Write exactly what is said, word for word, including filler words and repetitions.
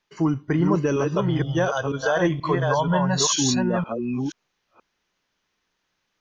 Fu il primo della famiglia ad usare il cognomen Sulla.